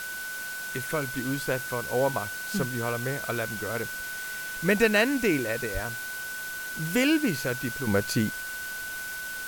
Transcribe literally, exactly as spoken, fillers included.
et folk bliver udsat for en overmagt, mm. som vi holder med og lader dem gøre det. Men den anden del af det er, vil vi så diplomati?